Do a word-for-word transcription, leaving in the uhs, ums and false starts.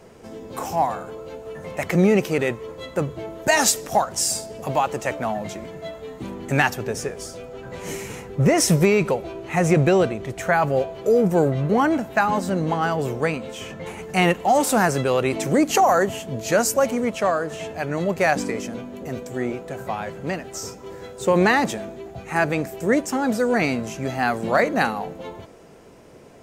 car that communicated the best parts about the technology. And that's what this is. This vehicle has the ability to travel over one thousand miles range. And it also has the ability to recharge, just like you recharge at a normal gas station, in three to five minutes. So imagine having three times the range you have right now